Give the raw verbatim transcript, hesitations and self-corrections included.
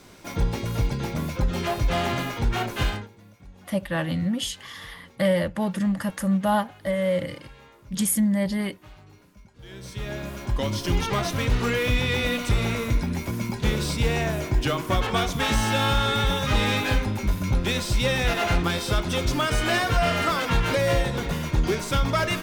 Tekrar inmiş. E, Bodrum katında e, cisimleri